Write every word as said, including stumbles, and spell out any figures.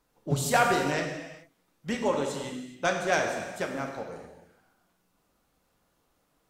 有写明的，美国就是咱遮的是占领国的。